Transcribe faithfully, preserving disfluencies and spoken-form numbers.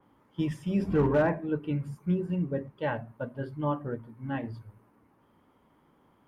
He sees the ragged-looking, sneezing wet cat but does not recognize her.